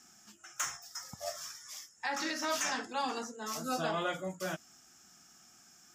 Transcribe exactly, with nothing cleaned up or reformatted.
ऐसे सब भैन भरावां दा सलाम। अस्सलाम वालेकुम।